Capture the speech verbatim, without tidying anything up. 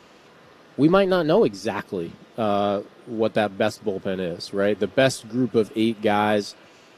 we might not know exactly uh, what that best bullpen is, right? The best group of eight guys